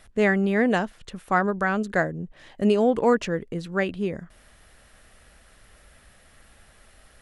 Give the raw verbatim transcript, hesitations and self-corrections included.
They are near enough to Farmer Brown's garden, and the old orchard is right here.